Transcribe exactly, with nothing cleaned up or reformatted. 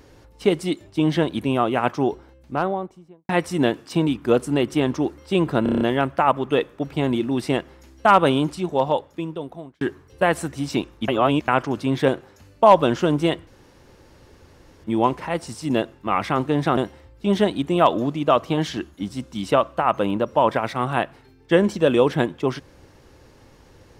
切记精神一定要压住。蛮王提前开技能，清理格子内建筑，尽可能能让大部队不偏离路线。大本营激活后，冰冻控制。再次提醒，一定要压住精神。爆本瞬间，女王开启技能，马上跟上。精神一定要无敌到天使，以及抵消大本营的爆炸伤害。整体的流程就是